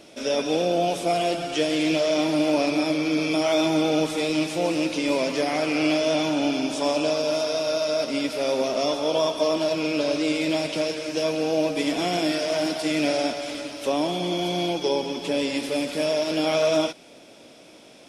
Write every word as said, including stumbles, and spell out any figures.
كذبوا فنجيناه ومن معه في الفلك وجعلناهم خلائف وأغرقنا الذين كذبوا بآياتنا فانظر كيف كان عاقبة